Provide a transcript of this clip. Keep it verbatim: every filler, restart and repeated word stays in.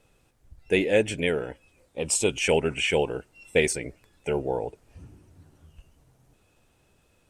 They edged nearer, and stood shoulder to shoulder, facing their world.